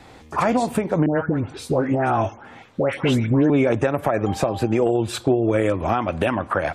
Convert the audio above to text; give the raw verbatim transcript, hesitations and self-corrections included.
I don't think Americans right now actually really identify themselves in the old school way of, I'm a Democrat.